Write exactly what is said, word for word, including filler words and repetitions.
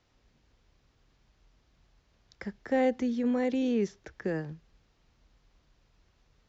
какая ты юмористка